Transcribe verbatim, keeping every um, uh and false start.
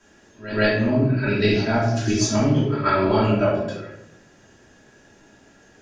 Redmond, and they have three sons and one daughter.